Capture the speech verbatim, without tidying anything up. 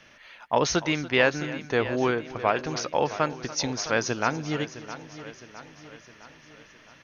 Außerdem werden der hohe Verwaltungsaufwand bzw. langwierige